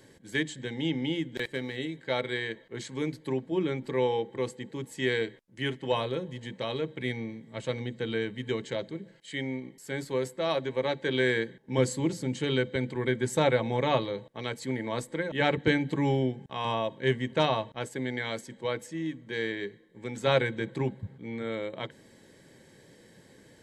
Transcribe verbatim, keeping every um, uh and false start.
zeci de mii, mii de femei care își vând trupul într-o prostituție virtuală, digitală, prin așa numitele videochaturi și în sensul ăsta adevăratele măsuri sunt cele pentru redresarea morală a națiunii noastre, iar pentru a evita asemenea situații de vânzare de trup în